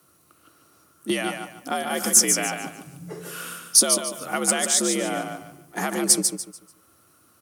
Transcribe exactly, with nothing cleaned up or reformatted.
Yeah, yeah. I, I could see that. that. So, so I was actually uh, having some